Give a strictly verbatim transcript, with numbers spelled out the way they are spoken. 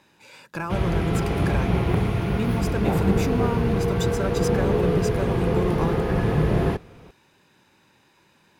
Královéhradecký kraj. Mým hostem je Filip Šumán, místopředseda Českého olympijského výboru, ale